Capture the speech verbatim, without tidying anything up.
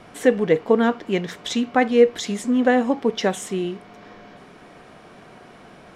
se bude konat jen v případě příznivého počasí.